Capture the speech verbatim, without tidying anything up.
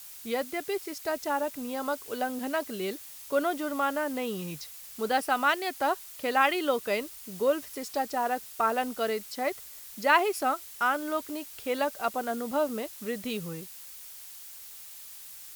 यद्यपि शिष्टाचारक नियमक उल्लङ्घनक लेल कोनो जुर्माना नहि अछि, मुदा सामान्यतः खेलाड़ीलोकनि गोल्फ शिष्टाचारक पालन करैत छथि जाहिसँ आनलोकनिक खेलक अपन अनुभवमे वृद्धि होय।